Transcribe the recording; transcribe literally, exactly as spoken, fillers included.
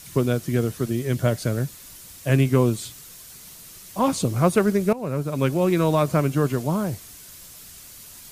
putting that together for the Impact Center. And he goes, awesome. How's everything going? I was, I'm like, well, you know, a lot of time in Georgia. Why?